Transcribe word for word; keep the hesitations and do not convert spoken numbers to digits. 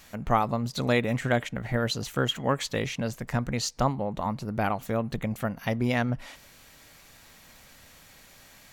problems delayed introduction of Harris's first workstation as the company stumbled onto the battlefield to confront I B M